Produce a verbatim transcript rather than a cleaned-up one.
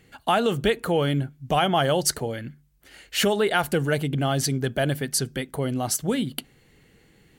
I love Bitcoin, buy my altcoin. Shortly after recognizing the benefits of Bitcoin last week,